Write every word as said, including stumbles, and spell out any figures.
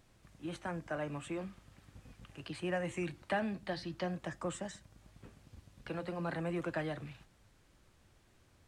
Y es tanta la emoción que quisiera decir tantas y tantas cosas que no tengo más remedio que callarme.